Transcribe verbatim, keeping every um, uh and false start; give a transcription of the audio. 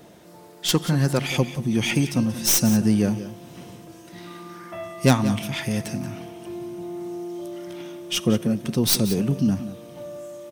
شكرا هذا الحب بيحيطنا في السنة دي، يعمل في حياتنا. أشكرك أنك بتوصل لقلوبنا